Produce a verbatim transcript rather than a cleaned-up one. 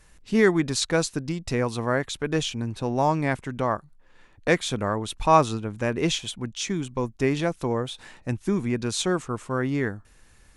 Here we discuss the details of our expedition until long after dark. Exodar was positive that Ishis would choose both Dejah Thoris and Thuvia to serve her for a year.